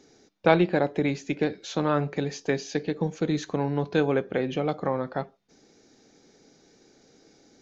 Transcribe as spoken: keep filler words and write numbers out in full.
Tali caratteristiche sono anche le stesse che conferiscono un notevole pregio alla cronaca.